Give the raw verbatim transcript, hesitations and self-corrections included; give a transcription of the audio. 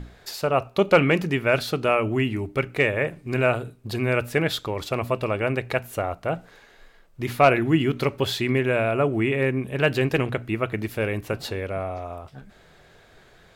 sarà totalmente diverso da Wii U, perché nella generazione scorsa hanno fatto la grande cazzata di fare il Wii U troppo simile alla Wii e, e la gente non capiva che differenza c'era